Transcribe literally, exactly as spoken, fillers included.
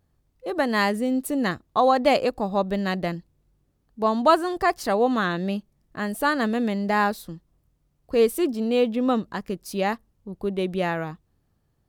Eba na adze nti na ɔwɔ dɛ ekɔ hɔ benadan. Bɔ mbɔdzen ka kyerɛ wo maame ansa na memenda aso. Kwesi gye n'edwuma mu akatua wɔ kuda biara.